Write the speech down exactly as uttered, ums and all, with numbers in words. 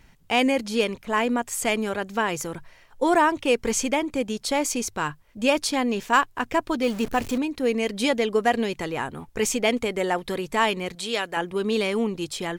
Energy and Climate Senior Advisor, ora anche presidente di CESI SpA, dieci anni fa a capo del Dipartimento Energia del governo italiano, presidente dell'Autorità Energia dal duemilaundici al